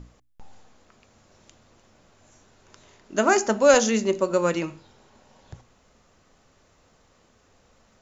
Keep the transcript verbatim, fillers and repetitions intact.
давай с тобой о жизни поговорим